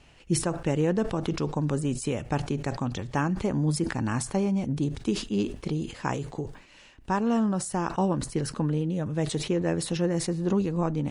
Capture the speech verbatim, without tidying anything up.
Iz tog perioda potiču kompozicije partita koncertante, muzika nastajanja, diptih i tri haiku. Paralelno sa ovom stilskom linijom, već od hiljadu devetsto šezdeset druge. godine